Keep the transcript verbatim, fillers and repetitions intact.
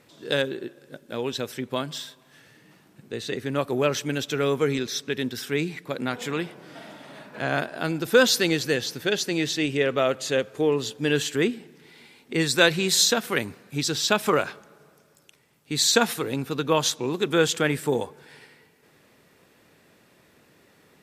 Uh, I always have three points. They say if you knock a Welsh minister over, he'll split into three, quite naturally. Uh, and the first thing is this. The first thing you see here about uh, Paul's ministry is that he's suffering. He's a sufferer. He's suffering for the gospel. Look at verse twenty-four.